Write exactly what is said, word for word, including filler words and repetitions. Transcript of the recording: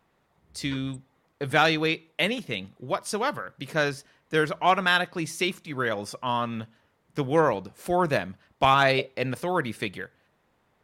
to evaluate anything whatsoever, because there's automatically safety rails on the world for them by an authority figure.